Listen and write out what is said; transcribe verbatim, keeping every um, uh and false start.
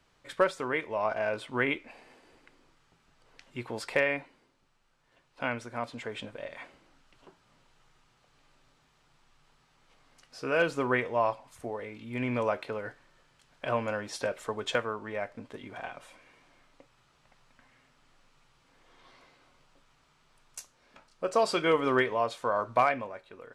express the rate law as rate equals K times the concentration of A. So that is the rate law for a unimolecular elementary step for whichever reactant that you have. Let's also go over the rate laws for our bimolecular